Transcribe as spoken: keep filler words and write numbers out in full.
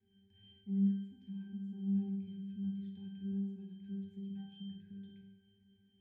In den letzten Tagen sollen bei den Kämpfen um die Stadt über zweihundertfünfzig Menschen getötet